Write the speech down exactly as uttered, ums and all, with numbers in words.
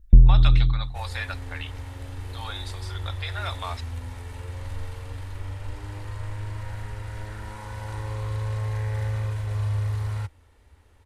まあ、あとは曲の構成だったりどう演奏するかっていうのがまあ